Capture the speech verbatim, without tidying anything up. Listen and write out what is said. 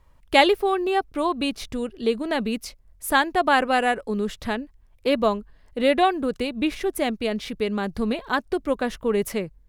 California pro beach tour লেগুনা beach, Santa বারবারার অনুষ্ঠান এবং রেডন্ডোতে বিশ্ব চ্যাম্পিয়নশিপের মাধ্যমে আত্মপ্রকাশ করেছে।